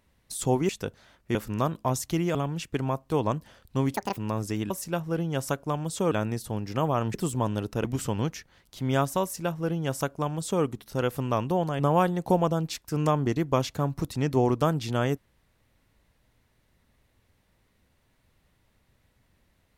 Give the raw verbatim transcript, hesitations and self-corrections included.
Sovyet tarafından askeri yalanmış bir madde olan Novichok tarafından zehirli silahların yasaklanması örgütü sonucuna varmış. Uzmanları tarafı bu sonuç, kimyasal silahların yasaklanması örgütü tarafından da onay. Navalny komadan çıktığından beri Başkan Putin'i doğrudan cinayet